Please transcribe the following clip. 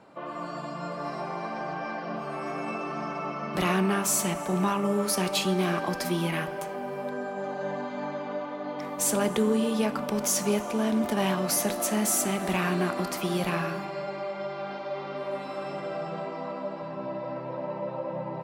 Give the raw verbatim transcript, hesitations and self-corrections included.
Brána se pomalu začíná otvírat. Sleduj, jak pod světlem tvého srdce se brána otvírá.